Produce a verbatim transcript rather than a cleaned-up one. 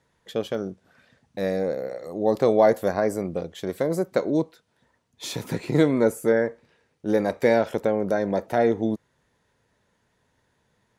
בהקשר של וולטר ווייט והייזנברג, שלפעמים זה טעות שאתה כאילו מנסה לנתח יותר מדי מתי הוא